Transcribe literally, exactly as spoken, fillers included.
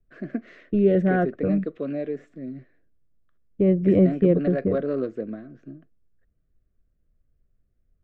Sí, Es que se tengan exacto. que poner, este, Y es, que bi- se es tengan que cierto, poner es de cierto. acuerdo los demás, ¿no?